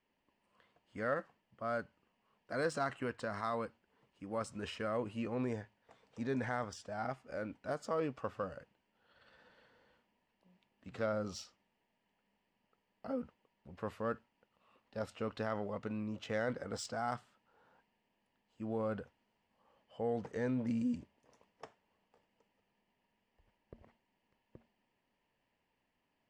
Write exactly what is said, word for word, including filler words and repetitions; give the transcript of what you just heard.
here, but that is accurate to how it he was in the show. He only he didn't have a staff, and that's how you prefer it. Because I would, would prefer Deathstroke to have a weapon in each hand and a staff. He would hold in the